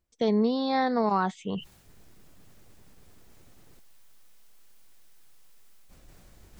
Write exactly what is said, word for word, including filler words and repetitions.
tenían o así.